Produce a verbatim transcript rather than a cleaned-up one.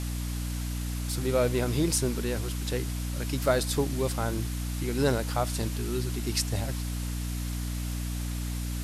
Så vi var ved ham hele tiden på det her hospital. Og der gik faktisk to uger fra han fik at vide, at han havde kræft, til han døde, så det gik stærkt.